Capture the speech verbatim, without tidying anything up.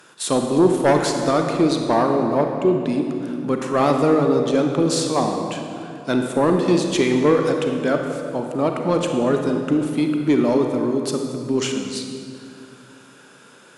So Blue Fox dug his burrow not too deep, but rather on a gentle slant, and formed his chamber at a depth of not much more than two feet below the roots of the bushes.